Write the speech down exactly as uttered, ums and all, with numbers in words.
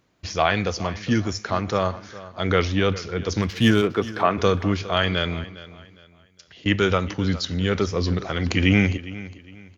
sein, dass man viel riskanter engagiert, dass man viel riskanter durch einen Hebel dann positioniert ist, also mit einem geringen